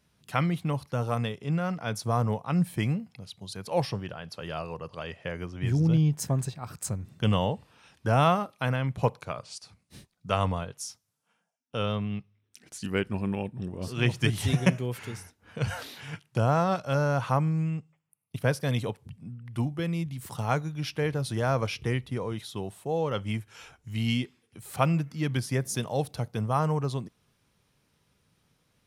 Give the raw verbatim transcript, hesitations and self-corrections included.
Ich kann mich noch daran erinnern, als Wano anfing, das muss jetzt auch schon wieder ein, zwei Jahre oder drei her gewesen sein. Juni zwanzig achtzehn. Genau. Da in einem Podcast, damals. Ähm, als die Welt noch in Ordnung war. Richtig. Segeln durftest. Da äh, haben, ich weiß gar nicht, ob du, Benny, die Frage gestellt hast, so, ja, was stellt ihr euch so vor oder wie, wie fandet ihr bis jetzt den Auftakt in Wano oder so?